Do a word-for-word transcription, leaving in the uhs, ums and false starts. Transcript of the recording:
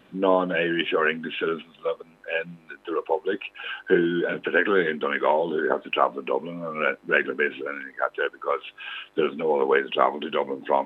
non-Irish or English citizens living in the Republic, who, and particularly in Donegal, who have to travel to Dublin on a regular basis, and you can't do it because there's no other way to travel to Dublin from